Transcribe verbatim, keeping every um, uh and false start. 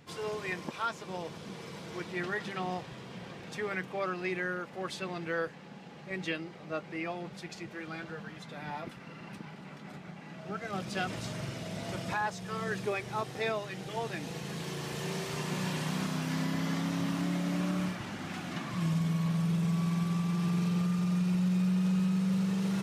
Absolutely impossible with the original two and a quarter liter four cylinder engine that the old sixty-three Land Rover used to have. We're going to attempt to pass cars going uphill in Golden.